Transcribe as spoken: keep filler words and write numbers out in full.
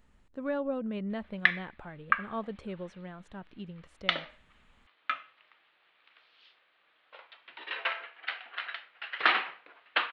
The railroad made nothing on that party, and all the tables around stopped eating to stare.